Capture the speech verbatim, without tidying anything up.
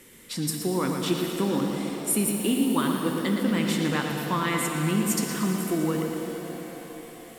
Forum, Jig Thorne, says anyone with information about the fires needs to come forward